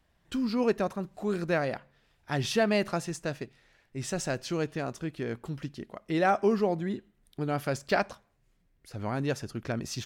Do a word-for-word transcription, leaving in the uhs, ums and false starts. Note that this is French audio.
toujours été en train de courir derrière, à jamais être assez staffé. Et ça, ça a toujours été un truc euh, compliqué, quoi. Et là, aujourd'hui, on est dans la phase quatre. Ça veut rien dire, ces trucs-là, mais si je